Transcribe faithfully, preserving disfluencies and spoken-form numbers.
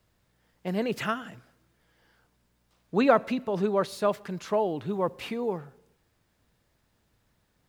and any time. We are people who are self-controlled, who are pure.